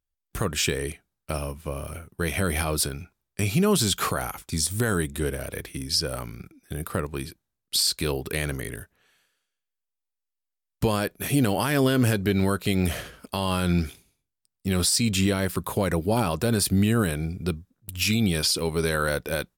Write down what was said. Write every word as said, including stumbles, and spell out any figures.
protege of uh, Ray Harryhausen. And he knows his craft. He's very good at it. He's um, an incredibly skilled animator. But, you know, I L M had been working on, you know, C G I for quite a while. Dennis Murin, the genius over there at, at